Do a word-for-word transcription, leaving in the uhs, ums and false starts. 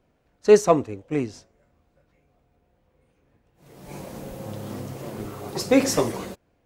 say something please, speak something.